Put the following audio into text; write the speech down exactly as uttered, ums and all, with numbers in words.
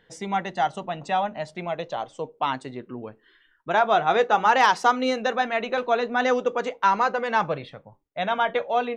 SC માટે ચારસો પંચાવન, એસટી માટે ચારસો પાંચ જેટલું હોય, બરાબર. હવે તમારે આસામની અંદર ભાઈ મેડિકલ કોલેજમાં લેવું તો પછી આમાં તમે ના ભરી શકો. એના માટે ઓલ